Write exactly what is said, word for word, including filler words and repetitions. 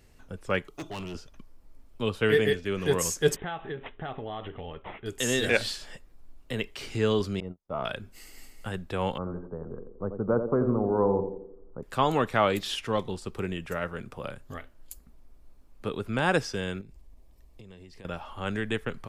It's like one of his most favorite it, things it, to do in the it's, world. It's path. It's pathological. It's it's and it, yeah. and it kills me inside. I don't understand it. Like the best players in the world, like Colin Morikawa, struggles to put a new driver in play. Right. But with Madison, you know, he's got a hundred different